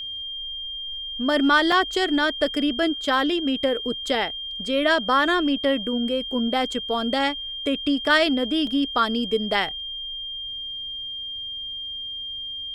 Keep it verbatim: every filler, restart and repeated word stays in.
मरमाला झरना तकरीबन चाली मीटर उच्चा ऐ, जेह्‌ड़ा बारां मीटर डूंह्गे कुंडै च पौंदा ऐ ते टीकाय नदी गी पानी दिंदा ऐ।